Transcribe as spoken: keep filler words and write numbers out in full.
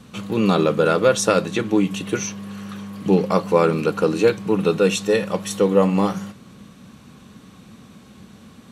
Bunlarla beraber sadece bu iki tür bu akvaryumda kalacak. Burada da işte apistogramma